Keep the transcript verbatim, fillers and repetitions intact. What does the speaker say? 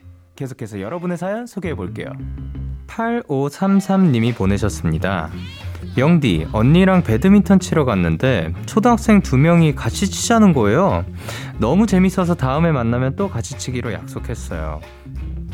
계속해서 여러분의 사연 소개해 볼게요. 팔오삼삼 님이 보내셨습니다. 영디, 언니랑 배드민턴 치러 갔는데 초등학생 두 명이 같이 치자는 거예요. 너무 재밌어서 다음에 만나면 또 같이 치기로 약속했어요.